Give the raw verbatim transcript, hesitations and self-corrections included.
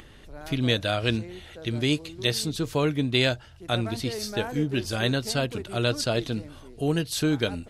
vielmehr darin, dem Weg dessen zu folgen, der, angesichts der Übel seiner Zeit und aller Zeiten, ohne Zögern